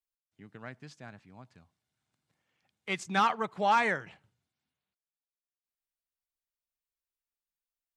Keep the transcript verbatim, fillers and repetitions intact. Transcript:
You can write this down if you want to. It's not required.